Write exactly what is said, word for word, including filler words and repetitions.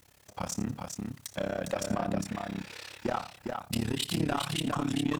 passen, passen, äh, dass man, dass man ja, ja, die richtigen Nachrichten konsumiert,